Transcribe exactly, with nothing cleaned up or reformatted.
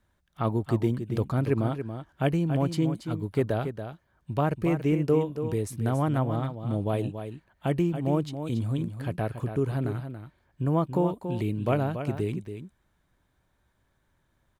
ᱟᱹᱜᱩ ᱠᱤᱫᱤᱧ ᱫᱚᱠᱟᱱ ᱨᱮᱢᱟ ᱟᱹᱰᱤ ᱢᱚᱸᱡᱤᱧ ᱟᱹᱜᱩ ᱠᱮᱫᱟ᱾ ᱵᱟᱨᱯᱮ ᱫᱤᱱ ᱫᱚ ᱵᱮᱥ ᱱᱟᱣᱟ ᱱᱟᱣᱟ ᱢᱳᱵᱟᱭᱤᱞ ᱟᱹᱰᱤ ᱢᱚᱸᱡᱽ ᱤᱧᱦᱚᱧ ᱠᱷᱟᱴᱟᱨ ᱠᱷᱩᱴᱩᱨ ᱦᱟᱱᱟ ᱱᱚᱣᱟ ᱠᱚ ᱞᱤᱱ ᱵᱟᱲᱟ ᱠᱤᱫᱟᱹᱧ᱾